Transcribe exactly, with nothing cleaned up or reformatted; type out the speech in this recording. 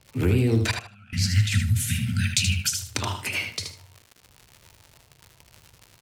Real power is at your fingertips pocket.